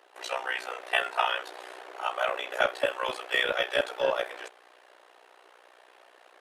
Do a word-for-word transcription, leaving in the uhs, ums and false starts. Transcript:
for some reason ten times. Um, I don't need to have ten rows of data identical. I can just